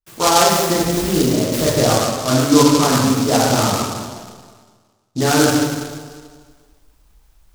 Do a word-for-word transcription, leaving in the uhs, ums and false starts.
five fifteen at checkout on new york times dot com. Now,